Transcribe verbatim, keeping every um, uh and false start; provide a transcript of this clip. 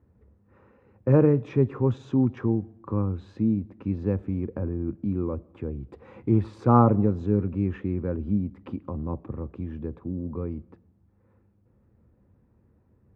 Eredj egy hosszú csókkal szít ki Zefír elől illatjait, és szárnyad zörgésével híd ki a napra kisdet húgait.